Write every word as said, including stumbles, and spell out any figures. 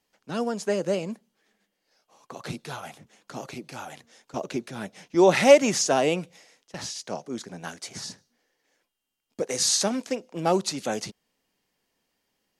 No one's there then. Oh, got to keep going, got to keep going, got to keep going. Your head is saying, just stop, who's going to notice? But there's something motivating.